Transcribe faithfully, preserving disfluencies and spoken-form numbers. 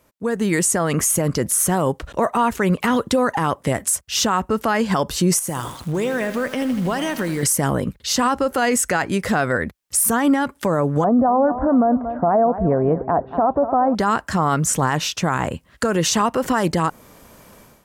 Whether you're selling scented soap or offering outdoor outfits, Shopify helps you sell. Wherever and whatever you're selling, Shopify's got you covered. Sign up for a one dollar per month trial period at shopify dot com slash try. Go to shopify dot com.